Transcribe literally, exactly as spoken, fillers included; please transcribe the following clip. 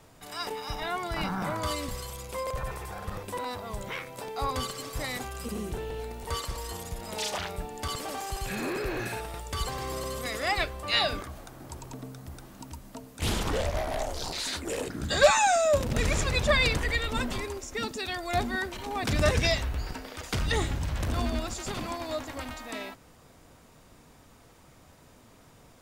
Emily, Emily. Uh oh. Oh, okay. Uh, okay, random. Ew. I guess we can try to get a lucky skeleton or whatever. I don't want to do that again. No, let's just have a normal multi run today.